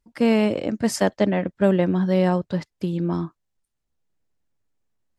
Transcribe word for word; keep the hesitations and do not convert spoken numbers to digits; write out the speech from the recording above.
que empecé a tener problemas de autoestima.